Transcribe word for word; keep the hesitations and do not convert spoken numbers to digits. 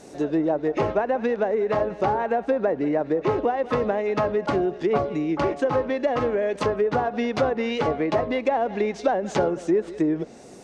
Father fi mine and father fi money, and me wife fi mine and me two picnic. So me be done work, so me my body. Every night me got bleach man sound system.